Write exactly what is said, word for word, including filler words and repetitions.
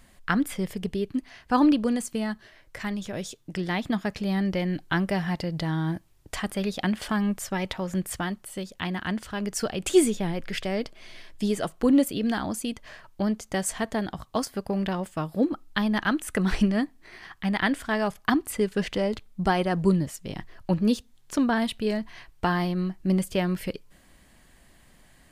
Amtshilfe gebeten. Warum die Bundeswehr, kann ich euch gleich noch erklären, denn Anke hatte da tatsächlich Anfang zwanzig zwanzig eine Anfrage zur I T-Sicherheit gestellt, wie es auf Bundesebene aussieht. Und das hat dann auch Auswirkungen darauf, warum eine Amtsgemeinde eine Anfrage auf Amtshilfe stellt bei der Bundeswehr und nicht zum Beispiel beim Ministerium für